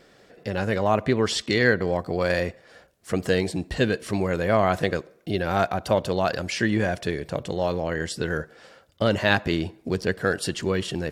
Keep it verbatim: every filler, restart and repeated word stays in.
And I think a lot of people are scared to walk away from things and pivot from where they are. I think, you know, I, I talk to a lot, I'm sure you have to, I talk to a lot of lawyers that are unhappy with their current situation. They